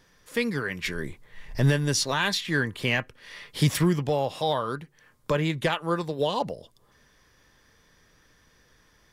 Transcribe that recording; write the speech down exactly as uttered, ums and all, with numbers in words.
finger injury. And then this last year in camp, he threw the ball hard, but he had gotten rid of the wobble.